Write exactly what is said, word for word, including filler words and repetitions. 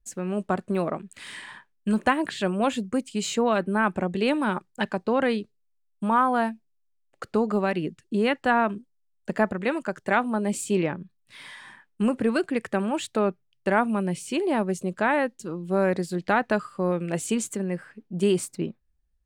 своему партнеру. Но также может быть еще одна проблема, о которой мало кто говорит. И это такая проблема, как травма насилия. Мы привыкли к тому, что травма насилия возникает в результатах насильственных действий.